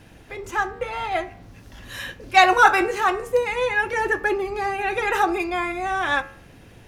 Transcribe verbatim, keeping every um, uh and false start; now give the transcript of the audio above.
เป็นฉันเด้แกลงมาเป็นฉันสิแล้วแกจะเป็นยังไงแล้วแกทำยังไงอะ